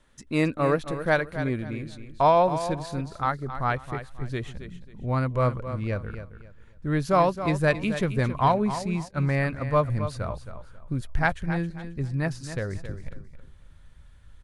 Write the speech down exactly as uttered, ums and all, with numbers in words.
In aristocratic communities, all the citizens occupy fixed positions, one above the other. The result is that each of them always sees a man above himself, whose patronage is necessary to him.